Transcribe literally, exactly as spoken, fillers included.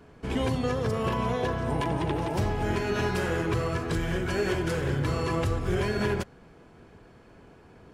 क्यों ना तेरे नैना तेरे नैना तेरे